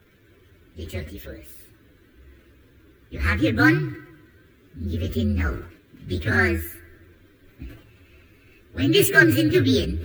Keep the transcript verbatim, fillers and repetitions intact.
The thirty-first. You have your gun? Give it in now. Because when this comes into being,